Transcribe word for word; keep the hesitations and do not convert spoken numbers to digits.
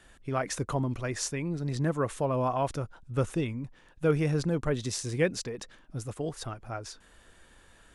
He likes the commonplace things, and is never a follower after the thing, though he has no prejudices against it, as the fourth type has.